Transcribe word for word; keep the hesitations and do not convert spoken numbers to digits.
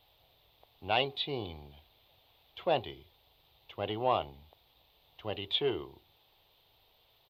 nineteen, twenty, twenty-one, twenty-two.